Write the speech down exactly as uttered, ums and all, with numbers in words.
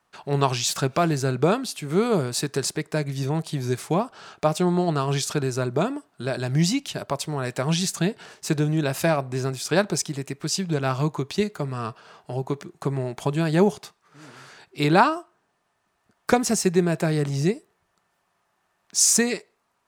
On n'enregistrait pas les albums, si tu veux, c'était le spectacle vivant qui faisait foi. À partir du moment où on a enregistré les albums, la, la musique, à partir du moment où elle a été enregistrée, c'est devenu l'affaire des industriels parce qu'il était possible de la recopier comme, un, on, recopie, comme on produit un yaourt. Mmh. Et là, comme ça s'est dématérialisé, c'est